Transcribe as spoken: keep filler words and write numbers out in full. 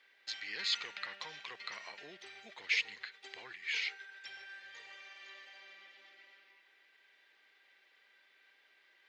sbs.com.au ukośnik Polish.